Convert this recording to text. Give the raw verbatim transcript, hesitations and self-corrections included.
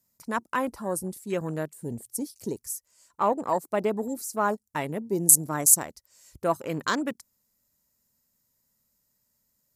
Knapp eintausendvierhundertfünfzig Klicks. Augen auf bei der Berufswahl, eine Binsenweisheit. Doch in Anbetracht